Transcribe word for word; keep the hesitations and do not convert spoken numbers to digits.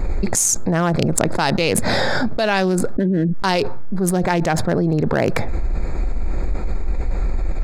weeks. Now I think it's like five days. But I was, mm-hmm. I was like, I desperately need a break.